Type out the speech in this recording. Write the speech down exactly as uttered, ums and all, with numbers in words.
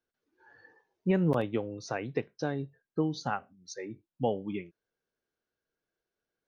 因為用洗滌劑都殺唔死戊型